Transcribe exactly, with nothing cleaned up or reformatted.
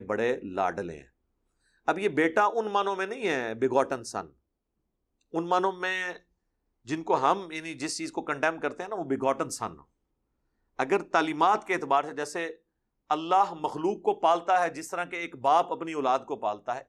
بڑے لاڈلے ہیں. اب یہ بیٹا ان معنوں میں نہیں ہے بیگوٹن سن، ان معنوں میں جن کو ہم یعنی جس چیز کو کنڈیم کرتے ہیں نا وہ بیگوٹن سن. اگر تعلیمات کے اعتبار سے جیسے اللہ مخلوق کو پالتا ہے جس طرح کہ ایک باپ اپنی اولاد کو پالتا ہے،